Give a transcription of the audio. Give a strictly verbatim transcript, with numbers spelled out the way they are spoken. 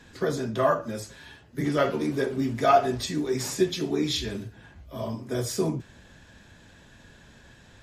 present darkness, because I believe that we've gotten into a situation um, that's so